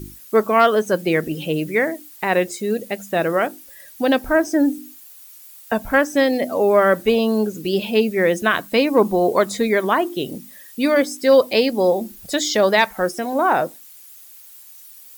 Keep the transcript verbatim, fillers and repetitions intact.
regardless of their behavior, attitude, et cetera. When a person's a person or being's behavior is not favorable or to your liking, you are still able to show that person love.